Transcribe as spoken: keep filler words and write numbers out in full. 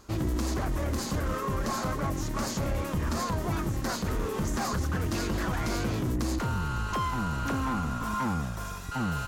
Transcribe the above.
Uh, uh, uh, uh.